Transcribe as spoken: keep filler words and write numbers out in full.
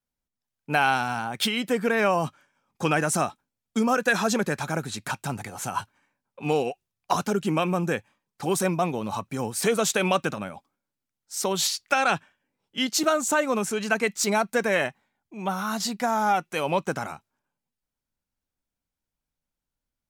なあ、聞いてくれよ。こないださ、生まれて初めて宝くじ買ったんだけどさ、もう当たる気満々で当選番号の発表を正座して待ってたのよ。そしたら一番最後の数字だけ違ってて、マジかーって思ってたら